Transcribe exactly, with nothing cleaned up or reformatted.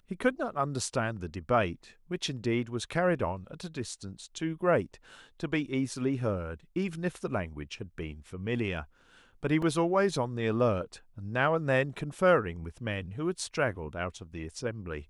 He could not understand the debate, which indeed was carried on at a distance too great to be easily heard, even if the language had been familiar. But he was always on the alert, and now and then conferring with men who had straggled out of the assembly.